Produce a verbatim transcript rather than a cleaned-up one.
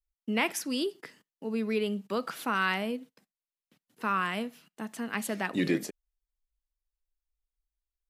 next week we'll be reading book five. Five. That's not, I said that. You weird. did say